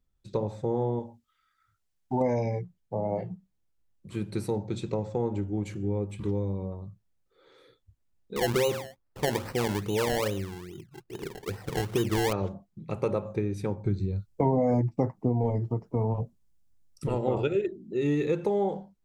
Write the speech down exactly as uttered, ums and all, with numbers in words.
Petit enfant, Ouais, ouais. tu te sens petit enfant, du coup, tu dois, tu dois, on doit prendre soin de toi et, et on t'aider à, à t'adapter, si on peut dire. Ouais, exactement, exactement. C'est Alors, en ça. vrai, et étant